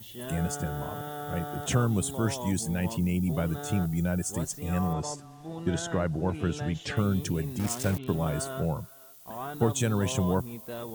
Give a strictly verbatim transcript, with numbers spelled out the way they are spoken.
Afghanistan model, right? The term was first used in nineteen eighty by the team of United States analysts to describe warfare's return to a decentralized form. Fourth generation warfare